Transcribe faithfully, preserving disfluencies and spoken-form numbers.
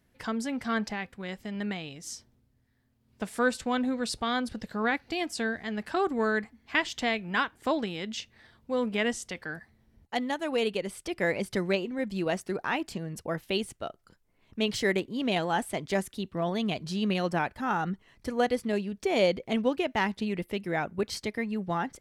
comes in contact with in the maze. The first one who responds with the correct answer and the code word hashtag not foliage will get a sticker. Another way to get a sticker is to rate and review us through iTunes or Facebook. Make sure to email us at justkeeprolling at gmail dot com to let us know you did, and we'll get back to you to figure out which sticker you want